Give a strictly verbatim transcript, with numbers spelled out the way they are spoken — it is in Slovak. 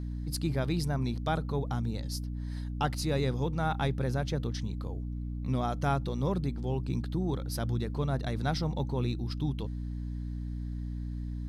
a významných parkov a miest. Akcia je vhodná aj pre začiatočníkov. No a táto Nordic Walking Tour sa bude konať aj v našom okolí už túto